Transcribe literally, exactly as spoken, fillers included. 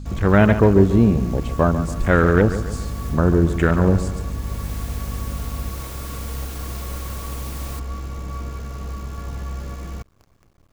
A tyrannical regime which funds terrorists, murders journalists,